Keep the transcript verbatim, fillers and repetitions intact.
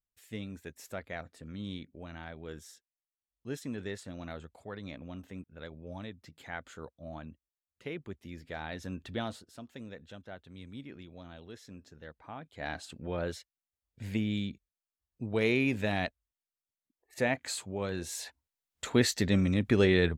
things that stuck out to me when I was listening to this and when I was recording it, and one thing that I wanted to capture on tape with these guys, and to be honest, something that jumped out to me immediately when I listened to their podcast was the way that sex was twisted and manipulated